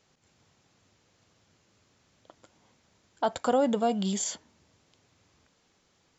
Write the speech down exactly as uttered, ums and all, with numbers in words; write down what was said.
открой два гис